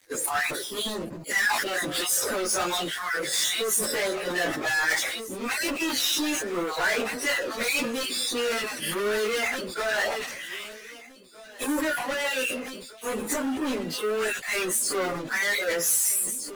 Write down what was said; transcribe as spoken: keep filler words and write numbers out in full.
It's like he definitely just told someone for she's taking it back. Maybe she liked it, maybe she enjoyed it, but either way, like, don't enjoy things to embarrass